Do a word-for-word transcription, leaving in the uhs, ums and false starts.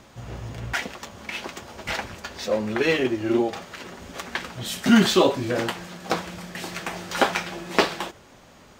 Ik zal hem leren, die Rob. Een spuug zal hij zijn.